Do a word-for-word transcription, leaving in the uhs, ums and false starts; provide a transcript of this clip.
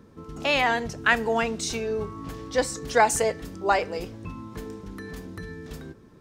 And I'm going to just dress it lightly.